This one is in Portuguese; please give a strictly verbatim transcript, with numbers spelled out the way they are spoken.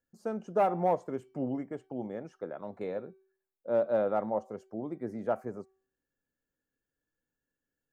Santos dar mostras públicas, pelo menos, se calhar não quer, uh, uh, dar mostras públicas, e já fez a